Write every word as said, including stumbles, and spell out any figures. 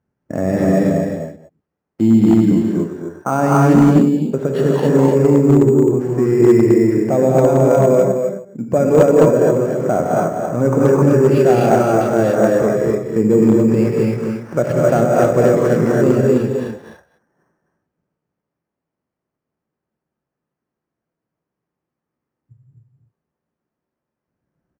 É... Isso. Aí, eu só te recomendo você tá lá para não tá, não recomendo você deixar entendeu muito tempo para ficar para poder fazer.